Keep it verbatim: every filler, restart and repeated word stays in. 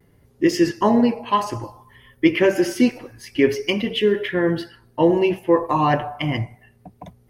This is only possible because the sequence gives integer terms only for odd n.